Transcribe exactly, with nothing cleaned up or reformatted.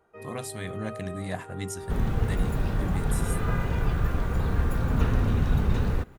طول اسمه يقول لك ان دي احلى بيتزا في الدنيا.